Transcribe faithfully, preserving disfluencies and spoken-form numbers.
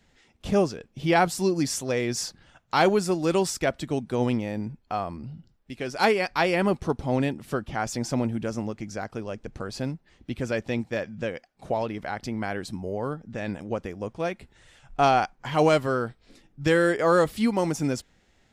kills it. He absolutely slays. I was a little skeptical going in um, because I I am a proponent for casting someone who doesn't look exactly like the person, because I think that the quality of acting matters more than what they look like. Uh, however, there are a few moments in this